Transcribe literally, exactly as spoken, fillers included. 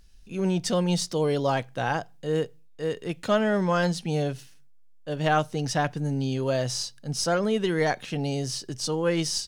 when you tell me a story like that, it it, it kind of reminds me of of how things happen in the U S, and suddenly the reaction is it's always